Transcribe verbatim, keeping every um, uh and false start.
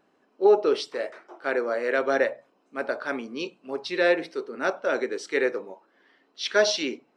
王として彼は選ばれ、また神に用いられる人となったわけですけれども、しかし